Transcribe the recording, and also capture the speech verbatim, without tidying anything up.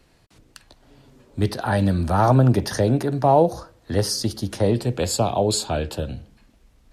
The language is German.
Mit einem warmen Getränk im Bauch lässt sich die Kälte besser aushalten.